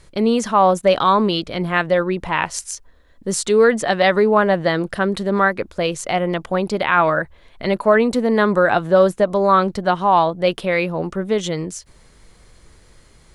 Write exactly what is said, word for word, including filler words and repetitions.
In these halls they all meet and have their repasts. The stewards of every one of them come to the marketplace at an appointed hour, and according to the number of those that belong to the hall they carry home provisions.